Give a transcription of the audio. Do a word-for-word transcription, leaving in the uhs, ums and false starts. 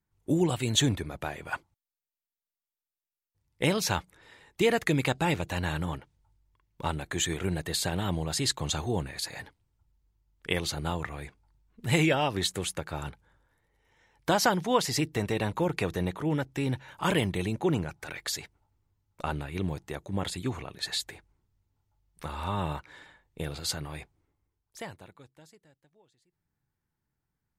Olavin syntymäpäivä. Elsa, tiedätkö mikä päivä tänään on? Anna kysyi rynnätessään aamulla siskonsa huoneeseen. Elsa nauroi. Ei aavistustakaan. Tasan vuosi sitten teidän korkeutenne kruunattiin Arendelin kuningattareksi. Anna ilmoitti ja kumarsi juhlallisesti. Ahaa, Elsa sanoi. Sehän tarkoittaa sitä, että vuosi sitten...